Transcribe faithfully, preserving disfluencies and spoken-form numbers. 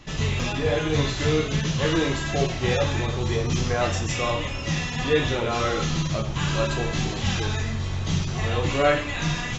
Yeah, everything's good. Everything's torqued out, like all the engine mounts and stuff. The engine, I know, I, I talked to it. They all great.